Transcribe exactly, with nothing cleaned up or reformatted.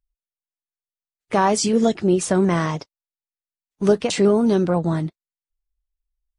Guys, you look me so mad. Look at rule number one.